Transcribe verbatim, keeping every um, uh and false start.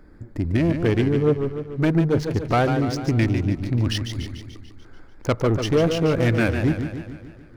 Τη νέα περίοδο μένοντας και πάλι στην ελληνική μουσική. Θα παρουσιάσω ένα δίκτυο